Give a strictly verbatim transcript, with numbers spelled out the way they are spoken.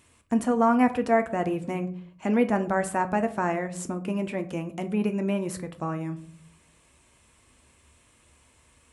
Until long after dark that evening, Henry Dunbar sat by the fire, smoking and drinking, and reading the manuscript volume.